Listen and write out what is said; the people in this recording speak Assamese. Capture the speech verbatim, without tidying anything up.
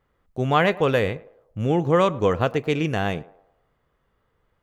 কুমাৰে কলে মোৰ ঘৰত গঢ়া টেকেলি নাই